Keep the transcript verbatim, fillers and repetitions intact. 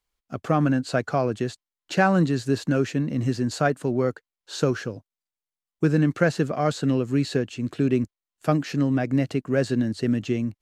a prominent psychologist, challenges this notion in his insightful work, Social. With an impressive arsenal of research including functional magnetic resonance imaging,